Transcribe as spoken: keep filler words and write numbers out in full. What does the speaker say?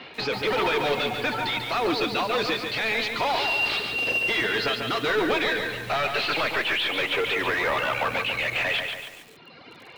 have given away more than fifty thousand dollars in cash calls. Here's another winner. Uh, this is Mike Richards from H O T Radio, and we're making a cash